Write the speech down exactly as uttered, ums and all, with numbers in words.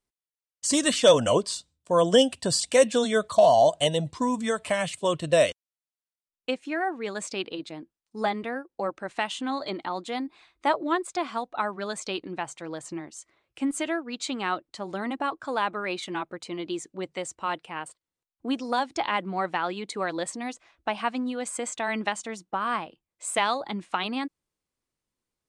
See the show notes for a link to schedule your call and improve your cash flow today. If you're a real estate agent, lender, or professional in Elgin that wants to help our real estate investor listeners, consider reaching out to learn about collaboration opportunities with this podcast. We'd love to add more value to our listeners by having you assist our investors buy, sell, and finance